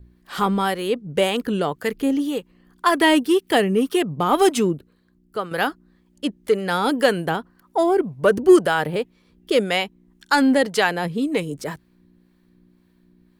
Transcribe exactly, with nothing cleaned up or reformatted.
हमारे bank locker के लिए अदायगी करने के बावजूद कमरा इतना गंदा और बदबूदार है कि मैं अंदर जाना ही नहीं चाहता।